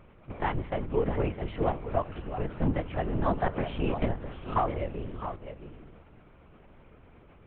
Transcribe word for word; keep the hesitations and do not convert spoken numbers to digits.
That said, good ways to show up without with them that you have not appreciated how they be, how they be.